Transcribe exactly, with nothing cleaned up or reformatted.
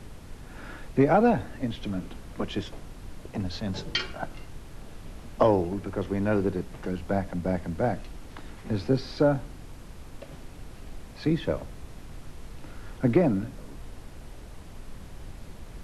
The other instrument, which is, in a sense, old, because we know that it goes back and back and back, is this uh, seashell. Again,